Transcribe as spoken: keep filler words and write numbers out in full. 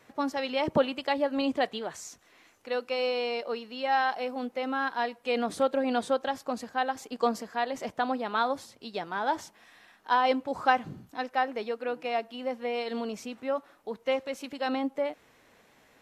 Responsabilidades políticas y administrativas. Creo que hoy día es un tema al que nosotros y nosotras, concejalas y concejales, estamos llamados y llamadas a empujar, alcalde. Yo creo que aquí desde el municipio, usted específicamente